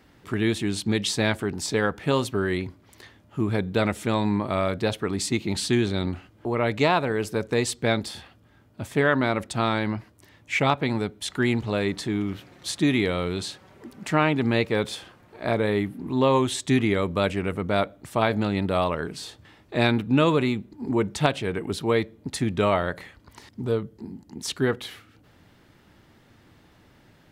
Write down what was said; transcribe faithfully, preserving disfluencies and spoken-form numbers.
Producers Midge Sanford and Sarah Pillsbury, who had done a film, uh, Desperately Seeking Susan. What I gather is that they spent a fair amount of time shopping the screenplay to studios, trying to make it at a low studio budget of about five million dollars. And nobody would touch it. It was way too dark. The script